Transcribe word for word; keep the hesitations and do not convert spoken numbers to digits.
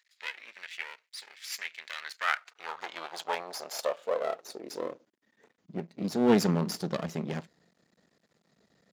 but even if you're sort of snaking down his back, he'll hit you with his wings and stuff like that. So he's a he's always a monster that I think you have